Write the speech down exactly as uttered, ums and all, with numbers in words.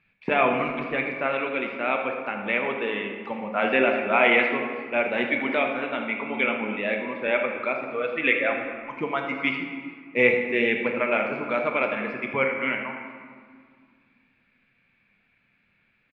O sea, una universidad que está localizada pues tan lejos de, como tal, de la ciudad y eso, la verdad dificulta bastante también como que la movilidad de que uno se vaya para su casa y todo eso, y le queda mucho más difícil este, pues trasladarse a su casa para tener ese tipo de reuniones, ¿no?